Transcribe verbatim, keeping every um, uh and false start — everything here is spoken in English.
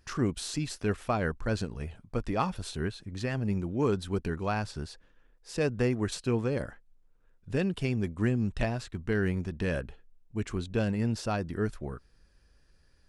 troops ceased their fire presently, but the officers, examining the woods with their glasses, said they were still there. Then came the grim task of burying the dead, which was done inside the earthwork.